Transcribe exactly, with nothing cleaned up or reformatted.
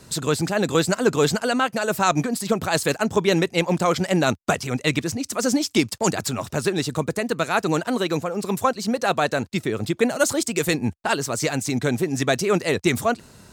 Größen, kleine Größen, alle Größen, alle Marken, alle Farben, günstig und preiswert. Anprobieren, mitnehmen, umtauschen, ändern. Bei T und L gibt es nichts, was es nicht gibt. Und dazu noch persönliche, kompetente Beratung und Anregung von unseren freundlichen Mitarbeitern, die für ihren Typ genau das Richtige finden. Alles, was Sie anziehen können, finden Sie bei T und L, dem Freund...